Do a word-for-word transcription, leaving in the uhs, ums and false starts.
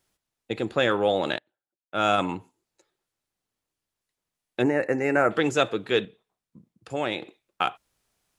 it can play a role in it. Um, and then, and you know, it brings up a good point.